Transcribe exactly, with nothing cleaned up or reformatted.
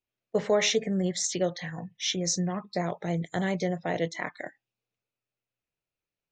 Before she can leave Steel Town, she is knocked out by an unidentified attacker.